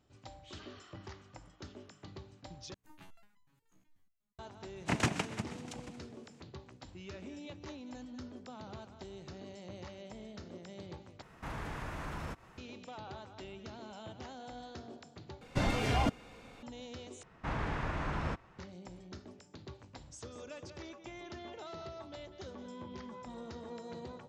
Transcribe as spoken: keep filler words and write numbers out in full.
यही यकीनन बात है, बात यारा सूरज की किरणों में तुम हो।